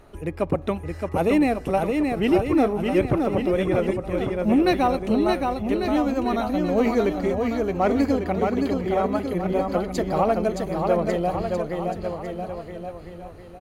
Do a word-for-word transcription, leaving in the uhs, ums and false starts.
எடுக்கப்பட்டும் அதே நேரத்தில் அதே விழிப்புணர்வு ஏற்படுத்தப்பட்டு வருகிறது. முன்ன காலத்தில் முன்ன காலத்தில் எல்லா விதமான நோய்களுக்கு நோய்கள் மருந்துகள் கண் மருந்துகள் இல்லாமல் தவிச்ச காலங்கள் அந்த வகையில் அந்த வகையில்